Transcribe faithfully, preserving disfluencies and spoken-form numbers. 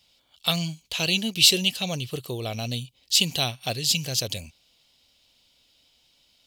आं थारैनो बिसोरनि खामानिफोरखौ लानानै सिन्था आरो जिंगा जादों।